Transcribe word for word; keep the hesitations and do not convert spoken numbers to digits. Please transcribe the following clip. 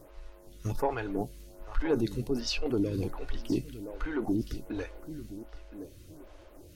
Informellement, plus la décomposition de l'aide est compliquée, plus le groupe l'est.